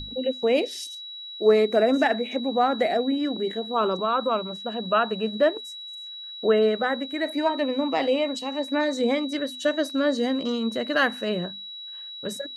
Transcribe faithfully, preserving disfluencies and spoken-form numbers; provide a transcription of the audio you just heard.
دول اخوات، وطالعين بقى بيحبوا بعض قوي وبيخافوا على بعض وعلى مصلحة بعض جدا. وبعد كده في واحدة منهم بقى اللي هي مش عارفة اسمها جيهان دي، بس مش عارفة اسمها جيهان ايه، انت اكيد عارفاها. بس